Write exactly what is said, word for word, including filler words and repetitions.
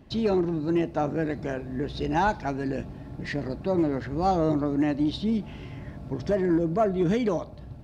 Si on revenait avec le Sénat, avec le Sheraton et le cheval, on revenait ici pour faire le bal du Haylot.